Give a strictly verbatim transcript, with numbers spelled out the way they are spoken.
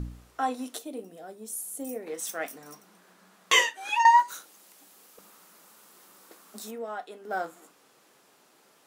Are you kidding me? Are you serious right now? Yeah! You are in love.